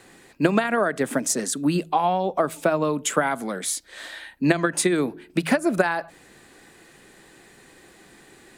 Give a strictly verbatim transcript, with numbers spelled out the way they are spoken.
No matter our differences, we all are fellow travelers. Number two, because of that,